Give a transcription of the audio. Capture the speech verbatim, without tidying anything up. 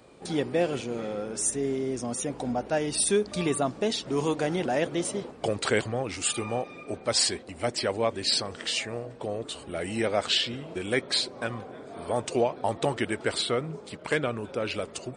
Qui héberge ces anciens combattants et ceux qui les empêchent de regagner la R D C. Contrairement justement au passé, il va y avoir des sanctions contre la hiérarchie de l'ex M vingt-trois en tant que des personnes qui prennent en otage la troupe